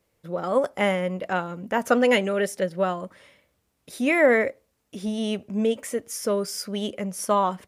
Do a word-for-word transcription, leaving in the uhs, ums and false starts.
as well. And um, that's something I noticed as well. Here, he makes it so sweet and soft